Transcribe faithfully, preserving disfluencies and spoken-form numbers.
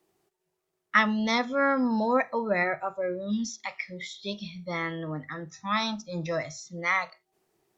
I'm never more aware of a room's acoustic than when I'm trying to enjoy a snack.